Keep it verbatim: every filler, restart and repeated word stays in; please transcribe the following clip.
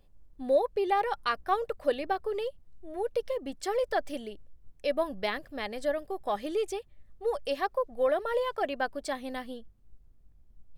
ମୋ ପିଲାର ଆକାଉଣ୍ଟ ଖୋଲିବାକୁ ନେଇ ମୁଁ ଟିକେ ବିଚଳିତ ଥିଲି, ଏବଂ ବ୍ୟାଙ୍କ ମ୍ୟାନେଜରଙ୍କୁ କହିଲି ଯେ ମୁଁ ଏହାକୁ ଗୋଳମାଳିଆ କରିବାକୁ ଚାହେଁ ନାହିଁ।